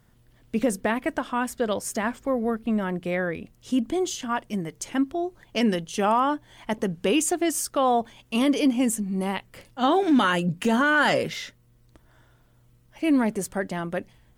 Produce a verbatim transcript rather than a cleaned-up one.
Because back at the hospital, staff were working on Gary. He'd been shot in the temple, in the jaw, at the base of his skull, and in his neck. Oh, my gosh. I didn't write this part down, but